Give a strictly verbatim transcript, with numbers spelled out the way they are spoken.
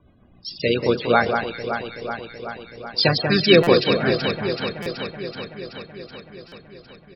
谁活出爱？向世界活出爱。